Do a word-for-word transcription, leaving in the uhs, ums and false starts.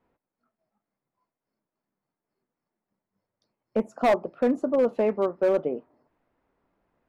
It's called the principle of favorability.